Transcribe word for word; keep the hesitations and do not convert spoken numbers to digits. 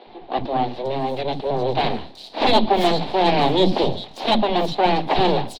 watu wazima wengine tunaungana, sio kwa manufaa ya mtu, sio kwa manufaa ya chama,